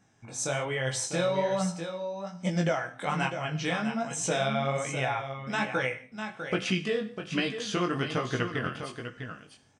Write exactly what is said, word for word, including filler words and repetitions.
So we are still, so we are still in the dark on that one, Jim. On that one, so, so yeah, not yeah, great, not great. But she did, but she make did sort of a token appearance. Token appearance.